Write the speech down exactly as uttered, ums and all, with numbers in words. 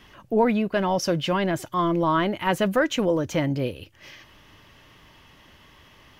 Or you can also join us online as a virtual attendee.